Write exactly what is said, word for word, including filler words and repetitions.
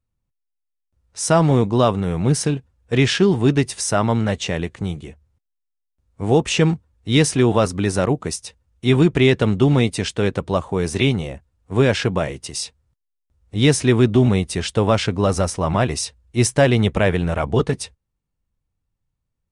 Самую главную мысль решил выдать в самом начале книги. В общем, если у вас близорукость, и вы при этом думаете, что это плохое зрение, вы ошибаетесь. Если вы думаете, что ваши глаза сломались и стали неправильно работать,